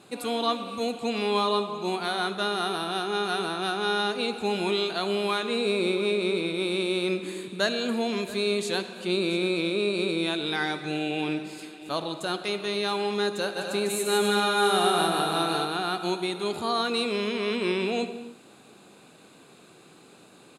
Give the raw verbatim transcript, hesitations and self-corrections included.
ربكم ورب آبائكم الأولين بل هم في شك يلعبون فارتقب يوم تأتي السماء بدخان مبين